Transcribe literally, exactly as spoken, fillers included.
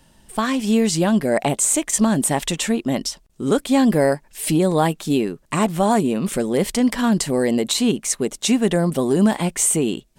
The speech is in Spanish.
Five years younger at six months after treatment. Look younger, feel like you. Add volume for lift and contour in the cheeks with Juvederm Voluma X C.